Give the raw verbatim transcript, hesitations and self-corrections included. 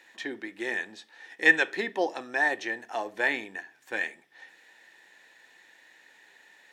two begins, and the people imagine a vain thing.